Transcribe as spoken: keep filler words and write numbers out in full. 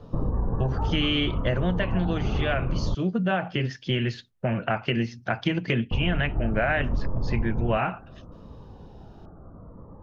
porque era uma tecnologia absurda aqueles que eles, aqueles, aquilo que ele tinha, né, com gás, você conseguir voar.